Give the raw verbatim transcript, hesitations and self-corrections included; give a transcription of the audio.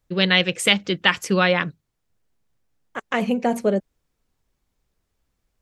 when I've accepted that's who I am. I think that's what it's